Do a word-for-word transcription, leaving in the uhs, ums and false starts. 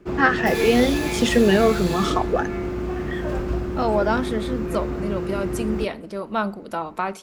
它海边其实没有什么好玩。呃，我当时是走那种比较经典的，就曼谷到芭提